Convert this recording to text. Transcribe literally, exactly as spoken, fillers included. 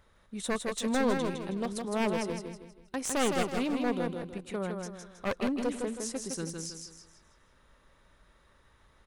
You talk etymology and not morality. I say that we modern Epicureans are indifferent citizens.